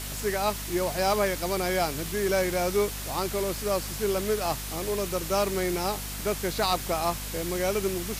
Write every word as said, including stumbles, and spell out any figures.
asiga ah iyo waxyaabaha ay qabanayaan hadii ilaahay yiraahdo waxaan kaloo sidaas si lamid ah aan ula dardaarmaynaa dadka shacabka ah ee magaalada Muqdisho